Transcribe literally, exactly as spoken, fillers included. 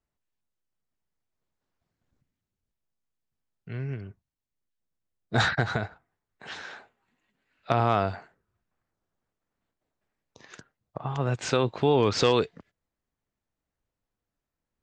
Mm. Uh, oh, that's so cool. So